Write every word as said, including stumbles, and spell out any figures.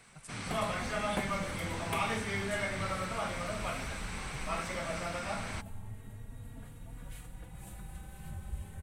మానసిక ప్రశాంతత